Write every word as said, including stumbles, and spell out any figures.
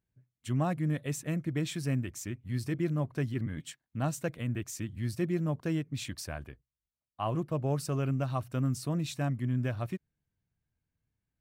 Cuma günü S and P beş yüz endeksi yüzde bir virgül yirmi üç, Nasdaq endeksi yüzde bir virgül yetmiş yükseldi. Avrupa borsalarında haftanın son işlem gününde hafif